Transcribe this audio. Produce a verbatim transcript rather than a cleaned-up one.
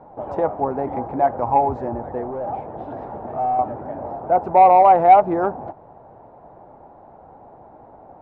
tip where they can connect the hose in if they wish. Um, that's about all I have here.